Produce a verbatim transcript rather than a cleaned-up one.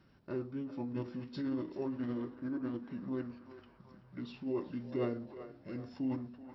I think from the future, all the you know the equipment, the sword, the gun, handphone,